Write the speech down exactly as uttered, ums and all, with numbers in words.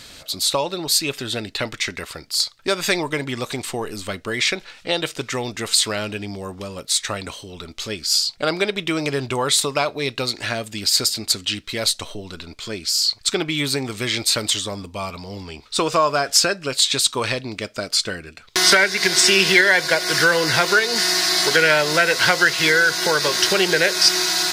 It's installed, and we'll see if there's any temperature difference. The other thing we're going to be looking for is vibration, and if the drone drifts around anymore while it's trying to hold in place. And I'm going to be doing it indoors, so that way it doesn't have the assistance of G P S to hold it in place. It's going to be using the vision sensors on the bottom only. So with all that said, let's just go ahead and get that started. So as you can see here, I've got the drone hovering. We're going to let it hover here for about twenty minutes.